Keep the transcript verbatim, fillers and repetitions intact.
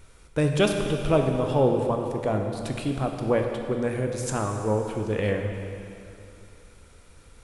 They had just put a plug in the hull of one of the guns to keep out the wet when they heard a sound roll through the air.